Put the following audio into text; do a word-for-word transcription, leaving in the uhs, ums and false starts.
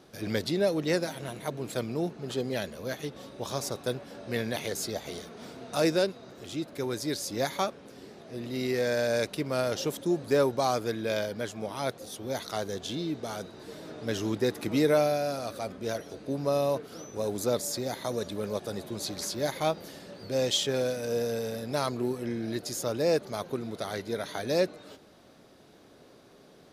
المدينة، ولهذا احنا نحب نثمنوه من جميع النواحي وخاصة من الناحية السياحية. أيضا جيت كوزير سياحة اللي كما شفتوا بداوا بعض المجموعات السواح قاعدة تجي بعد مجهودات كبيرة قامت بها الحكومة ووزارة السياحة والديوان الوطني التونسي للسياحة باش نعملوا الاتصالات مع كل متعهدي رحلات